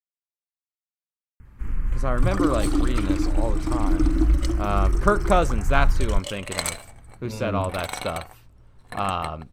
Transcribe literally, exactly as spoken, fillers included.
Because I remember, like, reading this all the time. Uh, Kirk Cousins, that's who I'm thinking of, who said all that stuff. Um,